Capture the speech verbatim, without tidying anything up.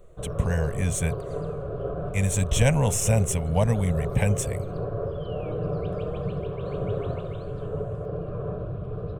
to prayer is that it is a general sense of what are we repenting.